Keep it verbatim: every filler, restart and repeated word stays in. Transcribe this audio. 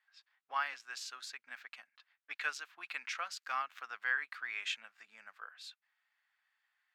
Why is this so significant? Because if we can trust God for the very creation of the universe,